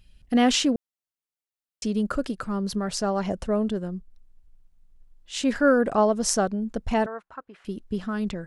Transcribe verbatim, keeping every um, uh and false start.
and as she was eating cookie crumbs Marcella had thrown to them, she heard all of a sudden the patter of puppy feet behind her.